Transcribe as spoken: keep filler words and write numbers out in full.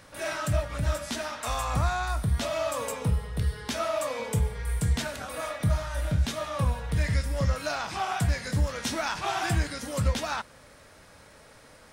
Down, open up shop. Uh-huh. Go, go. That's how rough riders roll. Niggas wanna lie. What? Niggas wanna try. What? The niggas wanna why.